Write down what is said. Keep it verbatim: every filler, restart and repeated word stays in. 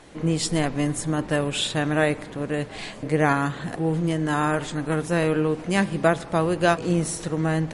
Etnicznie, a więc Mateusz Szemraj, który gra głównie na różnego rodzaju lutniach, i Bart Pałyga instrument